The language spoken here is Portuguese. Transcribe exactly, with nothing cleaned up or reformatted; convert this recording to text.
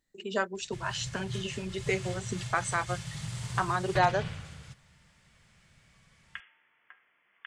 que já gostou bastante de filme de terror, assim, que passava a madrugada.